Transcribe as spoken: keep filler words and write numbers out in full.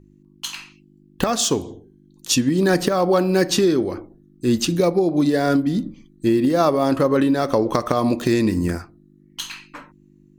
Taso kibiina kya bwannakyewa ekigaba obuyambi eri abantu abalina akawuka ka mukenenya.